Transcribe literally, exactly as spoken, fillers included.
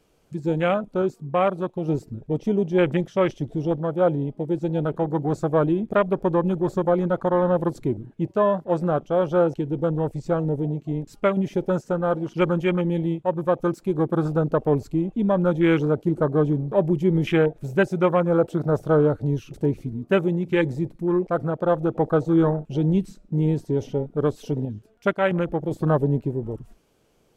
widzenia, to jest bardzo korzystne, bo ci ludzie w większości, którzy odmawiali powiedzenia, na kogo głosowali, prawdopodobnie głosowali na Karola Nawrockiego. I to oznacza, że kiedy będą oficjalne wyniki, spełni się ten scenariusz, że będziemy mieli obywatelskiego prezydenta Polski i mam nadzieję, że za kilka godzin obudzimy się w zdecydowanie lepszych nastrojach niż w tej chwili. Te wyniki exit poll tak naprawdę pokazują, że nic nie jest jeszcze rozstrzygnięte. Czekajmy po prostu na wyniki wyborów.